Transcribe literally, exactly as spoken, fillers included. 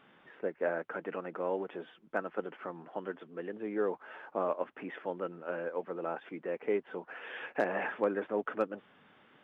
like uh, County Donegal, which has benefited from hundreds of millions of euro uh, of peace funding uh, over the last few decades. So uh, while there's no commitment